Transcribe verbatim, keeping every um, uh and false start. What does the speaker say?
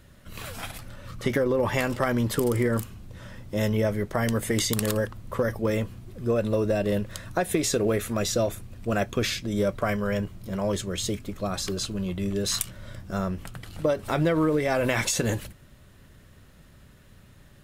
Take our little hand priming tool here, and you have your primer facing the correct way. Go ahead and load that in. I face it away from myself when I push the uh, primer in, and always wear safety glasses when you do this. Um, but I've never really had an accident.